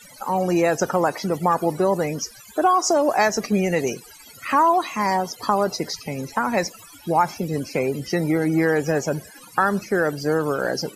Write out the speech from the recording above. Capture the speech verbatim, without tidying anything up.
only as a collection of marble buildings, but also as a community. How has politics changed? How has Washington changed in your years as an armchair observer, as a